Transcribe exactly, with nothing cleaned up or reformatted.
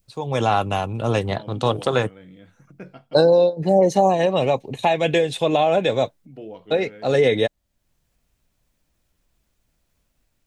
ช่วงเวลานั้นอะไรเงี้ยคุณต้นจองโหก็เลยนอะไรอย่างเงี้ย เออใช่ใช่ให้เหมือนแบบใครมาเดินชนเราแล้วเดี๋ยวแบบ บวกเฮ้ยเลยอะไรอย่างเงี้ย